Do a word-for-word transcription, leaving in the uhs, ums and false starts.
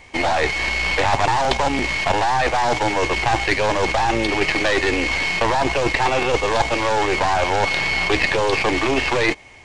Right. We have an album, a live album of the Plastic Ono Band, which we made in Toronto, Canada, the Rock and Roll Revival, which goes from Blue Suede